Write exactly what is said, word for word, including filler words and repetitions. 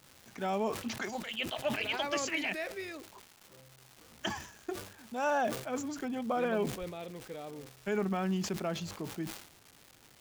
Krávo, počkej, obrejně to, obrejně to, ty svině! Ne, já jsem schodil barel. Mám úplně márnou krávu. Je normální, se práší z kopyt.